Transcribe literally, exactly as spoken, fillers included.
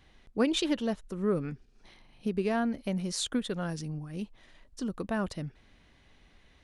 When she had left the room, he began in his scrutinizing way to look about him.